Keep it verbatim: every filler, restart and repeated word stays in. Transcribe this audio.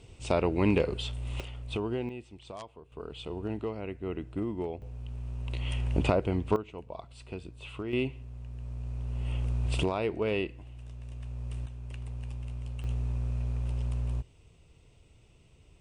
inside of Windows. So we're going to need some software first. So we're going to go ahead and go to Google and type in VirtualBox because it's free, it's lightweight,